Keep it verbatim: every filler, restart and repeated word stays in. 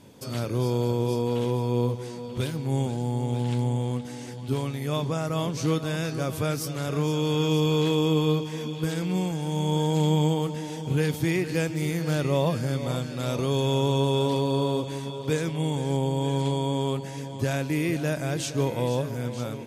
نرو بمون، دنیا برام شده قفس، نرو بمون، رفیق نیمه راه من، نرو بمون، دلیل عشق و آه من.